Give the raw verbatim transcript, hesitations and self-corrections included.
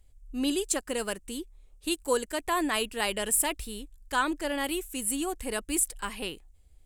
Milli Chakraborty ही Kolkata Knight रायडर्ससाठी काम करणारी physiotherapist आहे.